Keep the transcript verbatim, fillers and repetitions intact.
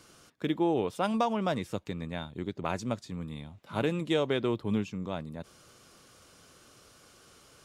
그리고 쌍방울만 있었겠느냐? 이게 또 마지막 질문이에요. 다른 기업에도 돈을 준 거 아니냐?